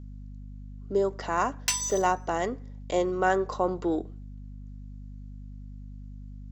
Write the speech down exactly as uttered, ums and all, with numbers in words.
Milkha, Sellapan and Mankombu.